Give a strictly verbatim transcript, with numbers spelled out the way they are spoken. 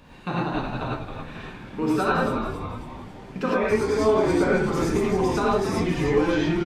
Gostaram? Então é isso, pessoal. Eu espero que vocês tenham gostado desse vídeo de hoje.